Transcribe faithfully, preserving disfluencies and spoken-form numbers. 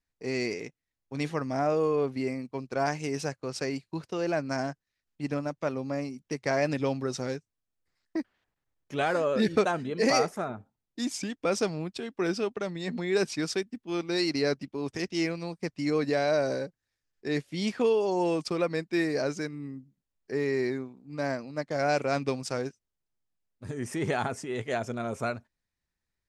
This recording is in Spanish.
eh, uniformado, bien con traje, esas cosas, y justo de la nada viene una paloma y te caga en el hombro, ¿sabes? Claro, y Digo, también eh, pasa. y sí, pasa mucho, y por eso para mí es muy gracioso, y tipo, le diría, tipo, ¿ustedes tienen un objetivo ya eh, fijo o solamente hacen eh, una, una cagada random, ¿sabes? Y sí, así es que hacen al azar.